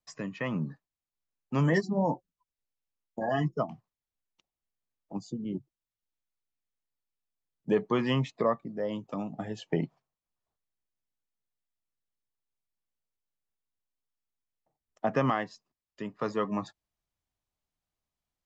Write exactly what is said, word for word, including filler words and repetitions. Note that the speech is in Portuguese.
bastante ainda. No mesmo. É, então, consegui. Depois a gente troca ideia, então, a respeito. Até mais. Tem que fazer algumas